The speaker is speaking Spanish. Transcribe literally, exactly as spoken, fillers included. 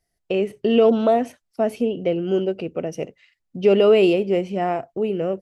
Es lo más fácil del mundo que hay por hacer. Yo lo veía y yo decía, uy, no,